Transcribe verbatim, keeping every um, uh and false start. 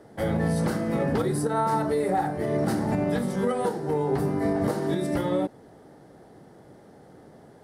The place I'd be happy, this road, this